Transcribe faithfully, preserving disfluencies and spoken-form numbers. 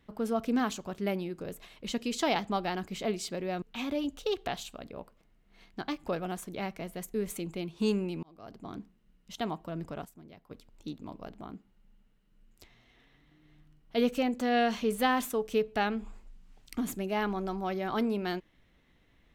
akkor az valaki másokat lenyűgöz, és aki saját magának is elismerően, erre én képes vagyok. Na ekkor van az, hogy elkezdesz őszintén hinni magadban. És nem akkor, amikor azt mondják, hogy higgy magadban. Egyébként egy zárszóképpen azt még elmondom, hogy annyi men